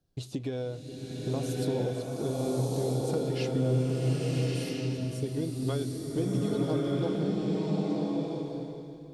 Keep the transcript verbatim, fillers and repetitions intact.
richtige Last so auf äh, den Celtics spielen. Weil wenn die gewinnen, haben die noch